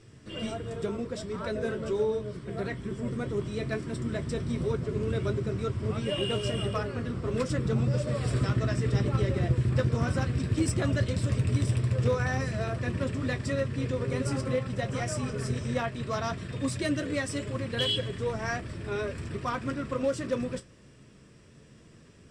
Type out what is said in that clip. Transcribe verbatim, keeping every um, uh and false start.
कि जम्मू कश्मीर के अंदर जो डायरेक्ट रिक्रूटमेंट होती है टेन प्लस टू लेक्चर की, वो उन्होंने बंद कर दी और पूरी hundred percent departmental promotion Jammu Kashmir की सरकार द्वारा ऐसे जारी किया गया है। जब दो हज़ार इक्कीस के अंदर एक सौ इक्कीस जो है टेन प्लस टू लेक्चर की जो वैकेंसीज क्रिएट की जाती है S C E R T द्वारा, तो उसके अंदर भी ऐसे पूरे डायरेक्ट जो है डिपार्टमेंटल प्रमोशन जम्मू कश्मीर